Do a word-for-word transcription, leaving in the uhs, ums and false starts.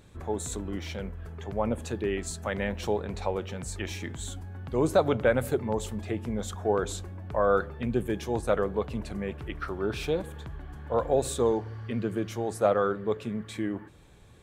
proposed solution to one of today's financial intelligence issues. Those that would benefit most from taking this course are individuals that are looking to make a career shift, or also individuals that are looking to